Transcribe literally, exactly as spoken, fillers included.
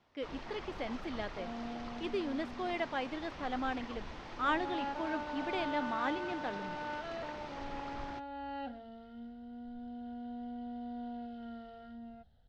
ഇത്രയ്ക്ക് സെൻസ് ഇല്ലാത്ത ഇത് യുനെസ്കോയുടെ പൈതൃക സ്ഥലമാണെങ്കിലും ആളുകൾ ഇപ്പോഴും ഇവിടെയെല്ലാം മാലിന്യം തള്ളുന്നു.